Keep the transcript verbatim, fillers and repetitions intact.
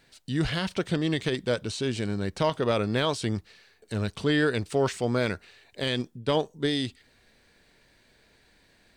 You have to communicate that decision, and they talk about announcing in a clear and forceful manner. And don't be